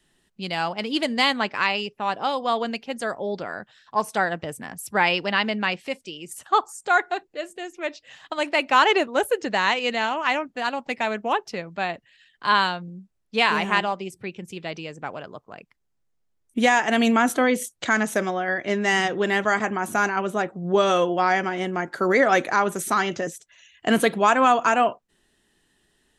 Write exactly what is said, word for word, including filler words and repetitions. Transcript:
you know? And even then, like I thought, oh, well, when the kids are older, I'll start a business, right? When I'm in my fifties, I'll start a business, which I'm like, thank God I didn't listen to that. You know, I don't, I don't think I would want to, but um, yeah, yeah, I had all these preconceived ideas about what it looked like. Yeah. And I mean, my story's kind of similar in that whenever I had my son, I was like, whoa, why am I in my career? Like I was a scientist and it's like, why do I, I don't,